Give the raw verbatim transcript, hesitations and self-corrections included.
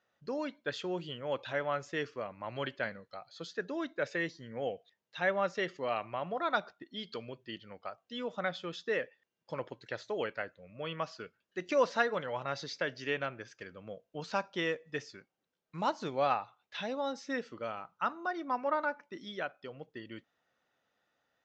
どういった商品を台湾政府は守りたいのか、そしてどういった製品を台湾政府は守らなくていいと思っているのかっていうお話をして、このポッドキャストを終えたいと思います。で、今日最後にお話ししたい事例なんですけれども、お酒です。まずは台湾政府があんまり守らなくていいやって思っている